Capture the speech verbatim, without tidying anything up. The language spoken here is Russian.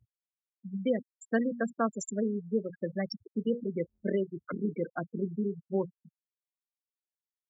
Сбер, салют остался своей девушкой, значит, к тебе придет Фредди Крюгер, отрубил босса.